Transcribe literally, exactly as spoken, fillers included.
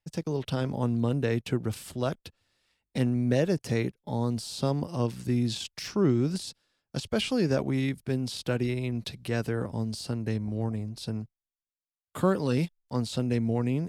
take a little time on Monday to reflect and meditate on some of these truths, especially that we've been studying together on Sunday mornings. And currently on Sunday morning